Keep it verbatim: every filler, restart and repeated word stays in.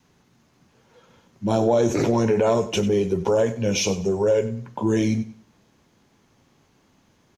My wife pointed out to me the brightness of the red, green